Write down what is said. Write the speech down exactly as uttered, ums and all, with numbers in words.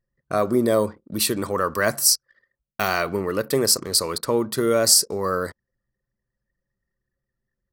Uh, we know we shouldn't hold our breaths uh, when we're lifting. That's something that's always told to us. Or